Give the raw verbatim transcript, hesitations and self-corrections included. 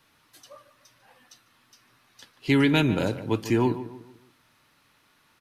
He remembered what the old